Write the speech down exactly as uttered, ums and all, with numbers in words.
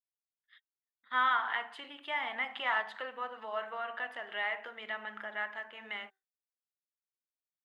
हाँ, एक्चुअली क्या है ना कि आजकल बहुत वॉर-वॉर का चल रहा है, तो मेरा मन कर रहा था कि मैं